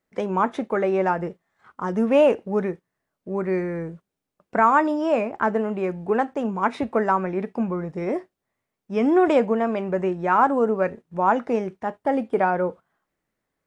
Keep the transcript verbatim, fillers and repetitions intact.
இதை மாற்றிக்கொள்ள இயலாது. அதுவே ஒரு ஒரு பிராணியே அதனுடைய குணத்தை மாற்றிக்கொள்ளாமல் இருக்கும் பொழுது, என்னுடைய குணம் என்பது யார் ஒருவர் வாழ்க்கையில் தத்தளிக்கிறாரோ